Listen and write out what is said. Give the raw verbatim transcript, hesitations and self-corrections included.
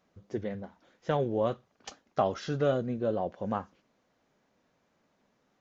这边的，像我导师的那个老婆嘛，